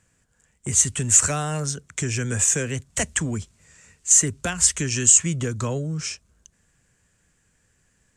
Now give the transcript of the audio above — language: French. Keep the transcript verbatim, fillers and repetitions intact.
Et c'est une phrase que je me ferais tatouer. C'est parce que je suis de gauche